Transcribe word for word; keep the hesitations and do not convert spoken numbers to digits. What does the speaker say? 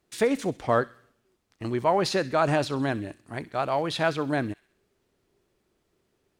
faithful part, and we've always said God has a remnant, right? God always has a remnant.